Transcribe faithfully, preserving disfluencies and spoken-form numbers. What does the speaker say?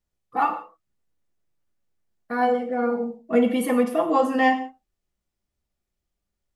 Qual? Ah, legal. One Piece é muito famoso, né?